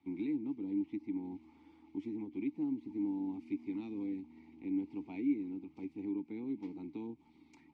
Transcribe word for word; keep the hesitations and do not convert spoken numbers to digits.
inglés, ¿no? Pero hay muchísimos muchísimos turistas, muchísimos aficionados en, en nuestro país, en otros países europeos, y por lo tanto